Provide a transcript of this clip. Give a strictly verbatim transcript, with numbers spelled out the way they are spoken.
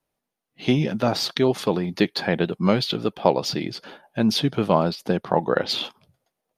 He thus skillfully dictated most of the policies and supervised their progress.